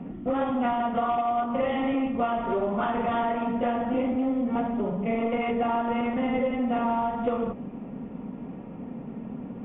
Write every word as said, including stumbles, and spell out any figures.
Una donde y cuatro margaritas tiene un gato que le da de merendacho.